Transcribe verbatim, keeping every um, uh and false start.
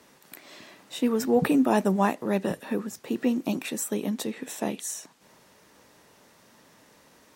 She was walking by the white rabbit who was peeping anxiously into her face.